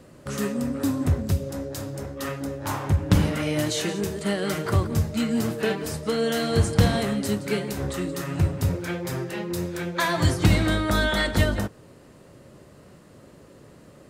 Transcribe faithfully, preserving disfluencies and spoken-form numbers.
Maybe I should have called you first, but I was dying to get to you. I was dreaming while I jumped.